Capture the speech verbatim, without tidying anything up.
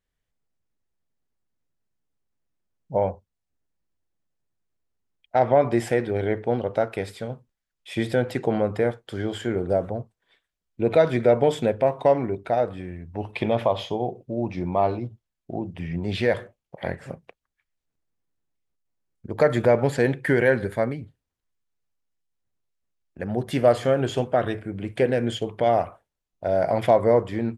Bon, avant d'essayer de répondre à ta question, juste un petit commentaire toujours sur le Gabon. Le cas du Gabon, ce n'est pas comme le cas du Burkina Faso ou du Mali ou du Niger, par exemple. Le cas du Gabon, c'est une querelle de famille. Les motivations elles ne sont pas républicaines, elles ne sont pas euh, en faveur d'une